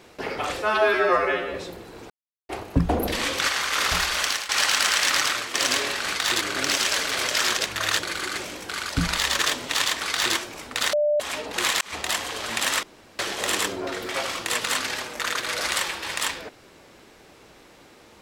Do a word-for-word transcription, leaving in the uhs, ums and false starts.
Bastante de los Reyes.